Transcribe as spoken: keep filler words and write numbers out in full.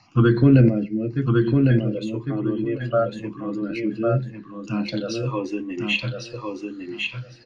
و به کل مجموعه و به کل مجموعه سخنرانی فرد ابراز نشده در جلسه حاضر نمی‌شود.